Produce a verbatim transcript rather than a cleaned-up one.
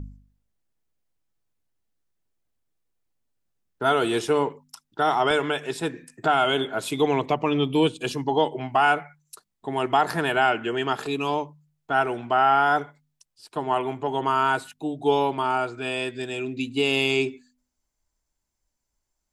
Claro, y eso, claro, a ver, hombre, ese, claro, a ver, así como lo estás poniendo tú, es, es un poco un bar, como el bar general. Yo me imagino, claro, un bar es como algo un poco más cuco, más de tener un D J.